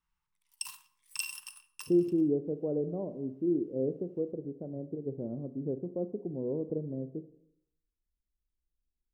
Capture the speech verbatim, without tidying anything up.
Sí, sí, yo sé cuál es, no, y sí, ese fue precisamente el que se dio en las noticias, eso fue hace como dos o tres meses.